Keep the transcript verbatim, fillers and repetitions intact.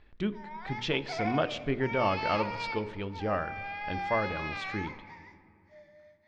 Duke could chase a much bigger dog out of the Schofield's yard and far down the street.